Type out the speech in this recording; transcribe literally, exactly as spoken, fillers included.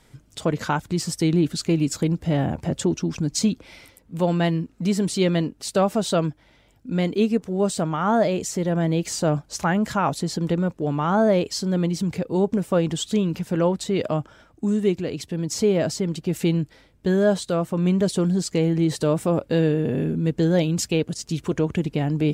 trådte i kraft lige så stille i forskellige trin per, per to tusind og ti, hvor man ligesom siger, at man stoffer, som man ikke bruger så meget af, sætter man ikke så strenge krav til, som dem man bruger meget af, sådan at man ligesom kan åbne for, at industrien kan få lov til at udvikle og eksperimentere og se, om de kan finde bedre stoffer, mindre sundhedsskadelige stoffer øh, med bedre egenskaber til de produkter, de gerne vil,